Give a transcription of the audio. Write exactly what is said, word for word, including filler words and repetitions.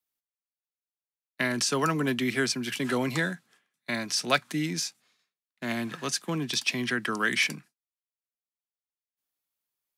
And so what I'm going to do here is I'm just going to go in here and select these. And let's go in and just change our duration.